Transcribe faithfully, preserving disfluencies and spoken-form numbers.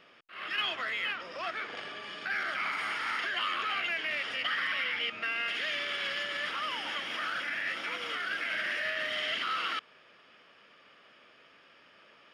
Get over here! Dominated, tiny man!